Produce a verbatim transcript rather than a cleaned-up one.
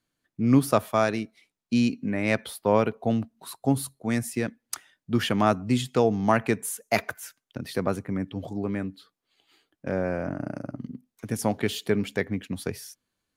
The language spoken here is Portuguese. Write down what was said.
no Safari e na App Store como consequência do chamado Digital Markets Act. Portanto, isto é basicamente um regulamento. Uh, atenção que estes termos técnicos, não sei se